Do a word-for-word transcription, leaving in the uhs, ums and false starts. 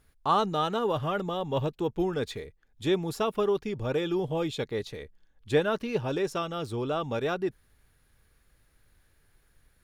આ નાના વહાણમાં મહત્ત્વપૂર્ણ છે, જે મુસાફરોથી ભરેલું હોઈ શકે છે, જેનાથી હલેસાના ઝોલા મર્યાદિત